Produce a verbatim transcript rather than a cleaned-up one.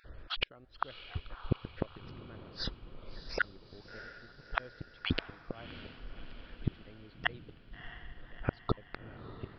Transcript. Profits commence. And report everything to the person to be private. His name is David. As per command.